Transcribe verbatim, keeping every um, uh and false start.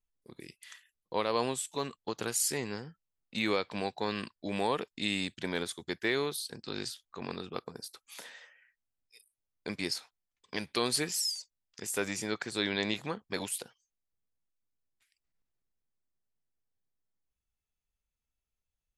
Ok. Ahora vamos con otra escena y va como con humor y primeros coqueteos. Entonces, ¿cómo nos va con esto? Empiezo. Entonces, ¿estás diciendo que soy un enigma? Me gusta.